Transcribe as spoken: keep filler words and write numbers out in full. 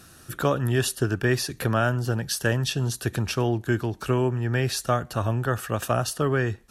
If you've gotten used to the basic commands and extensions to control Google Chrome, you may start to hunger for a faster way.